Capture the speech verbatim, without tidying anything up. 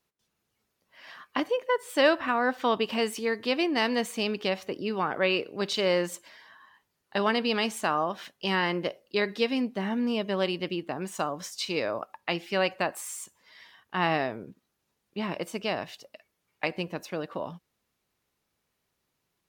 I think that's so powerful because you're giving them the same gift that you want, right? Which is, I want to be myself, and you're giving them the ability to be themselves too. I feel like that's, um, yeah, it's a gift. I think that's really cool.